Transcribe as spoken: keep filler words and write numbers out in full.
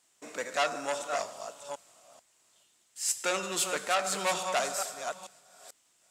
pecado mortal. Estando nos pecados mortais,